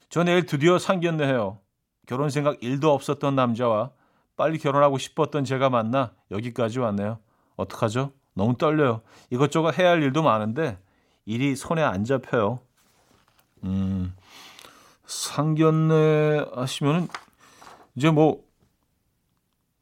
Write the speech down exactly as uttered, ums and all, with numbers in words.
저 내일 드디어 상견례해요. 결혼 생각 일도 없었던 남자와 빨리 결혼하고 싶었던 제가 만나 여기까지 왔네요. 어떡하죠? 너무 떨려요. 이것저것 해야 할 일도 많은데 일이 손에 안 잡혀요. 음, 상견례 하시면은 이제 뭐